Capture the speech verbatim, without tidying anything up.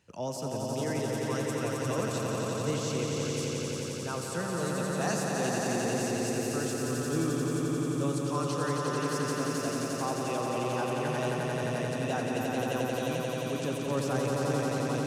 Also the myriad of lines that I've coached, they shape words. Now certainly the best way to do this is to first remove those contrary belief systems that you probably already have in your head, and I do that with N L P, which of course I include in my